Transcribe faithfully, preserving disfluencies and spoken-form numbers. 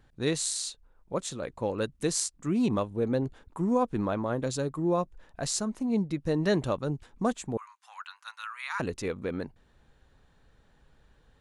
This, what shall I call it, this dream of women grew up in my mind as I grew up as something independent of and much more important than the reality of women.